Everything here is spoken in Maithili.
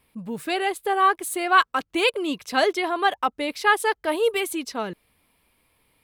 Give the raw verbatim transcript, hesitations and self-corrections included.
बुफे रेस्तराँक सेवा एतेक नीक छल जे हमर अपेक्षासँ कहीँ बेसी छल।